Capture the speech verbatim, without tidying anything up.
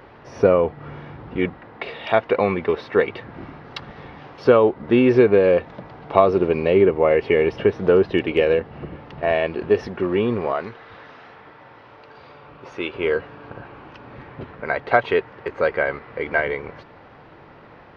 so you'd have to only go straight. So these are the positive and negative wires here. I just twisted those two together, and this green one, you see here, when I touch it, it's like I'm igniting